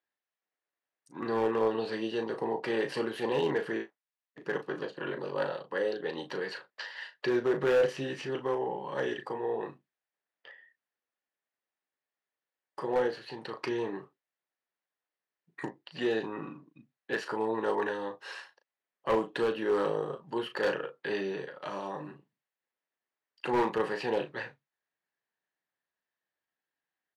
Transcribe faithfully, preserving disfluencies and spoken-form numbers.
No, no, no seguí yendo, como que solucioné y me fui, pero pues los problemas va- vuelven y todo eso. Entonces voy, voy a ver si, si vuelvo a ir como, como a eso. Siento que, que es como una buena autoayuda buscar eh, a, como un profesional.